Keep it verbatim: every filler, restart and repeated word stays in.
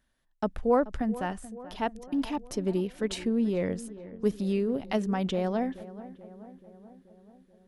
A poor princess kept in captivity for two years, with you as my jailer?